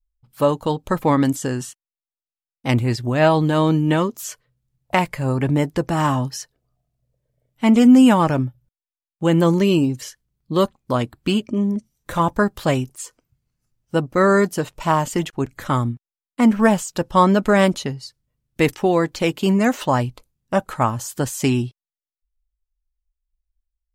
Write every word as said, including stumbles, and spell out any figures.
vocal performances, and his well-known notes echoed amid the boughs. And in the autumn, when the leaves looked like beaten copper plates, the birds of passage would come and rest upon the branches before taking their flight across the sea.